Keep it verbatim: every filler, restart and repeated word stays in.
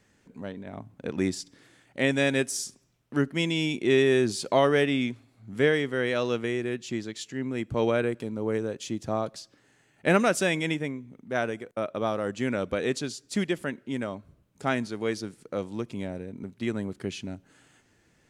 right now, at least. And then it's, Rukmini is already very, very elevated. She's extremely poetic in the way that she talks. And I'm not saying anything bad uh, about Arjuna, but it's just two different, you know, kinds of ways of, of looking at it and of dealing with Krishna.